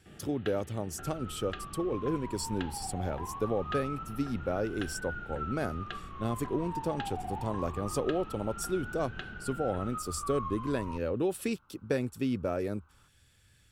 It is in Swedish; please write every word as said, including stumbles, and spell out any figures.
trodde att hans tandkött tålde hur mycket snus som helst. Det var Bengt Wiberg i Stockholm. Men när han fick ont i tandköttet och tandläkaren sa åt honom att sluta, så var han inte så stöddig längre. Och då fick Bengt Wiberg en